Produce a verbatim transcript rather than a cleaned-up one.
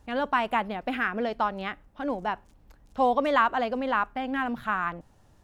งั้นเราไปกันเนี่ยไปหามันเลยตอนนี้เพราะหนูแบบโทรก็ไม่รับอะไรก็ไม่รับแป้งน่ารำคาญ